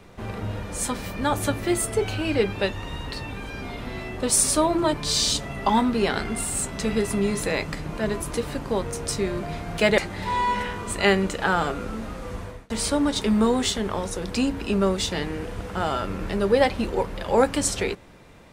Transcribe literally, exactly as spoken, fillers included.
Sof not sophisticated, but there's so much ambience to his music that it's difficult to get it. And um, there's so much emotion also, deep emotion, um, in the way that he or orchestrates.